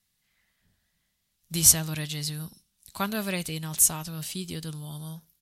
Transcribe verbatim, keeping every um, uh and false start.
Disse allora Gesù: quando avrete innalzato il figlio dell'uomo,